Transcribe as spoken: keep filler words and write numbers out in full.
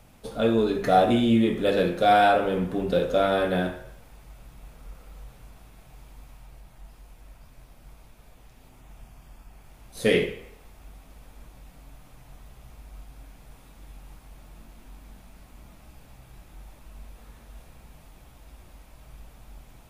Algo del Caribe, Playa del Carmen, Punta de Cana. Sí,